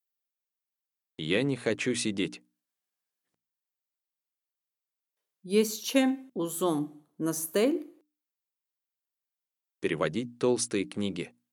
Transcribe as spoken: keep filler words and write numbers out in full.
Я не хочу сидеть. Есть чем uzun настель? Переводить толстые книги.